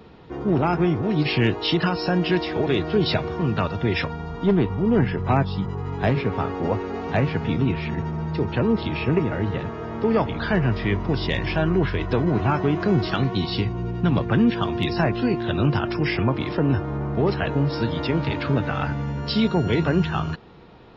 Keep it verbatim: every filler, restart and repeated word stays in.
乌拉圭无疑是其他三支球队最想碰到的对手，因为无论是巴西还是法国还是比利时，就整体实力而言，都要比看上去不显山露水的乌拉圭更强一些。那么本场比赛最可能打出什么比分呢？博彩公司已经给出了答案，机构为本场